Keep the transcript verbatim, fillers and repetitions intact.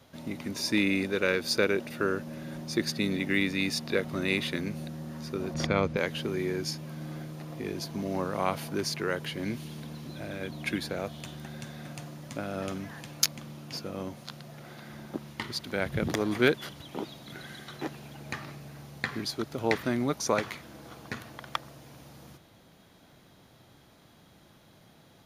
You can see that I've set it for sixteen degrees east declination, so that south actually is is more off this direction, uh, true south. Um, so just to back up a little bit, here's what the whole thing looks like.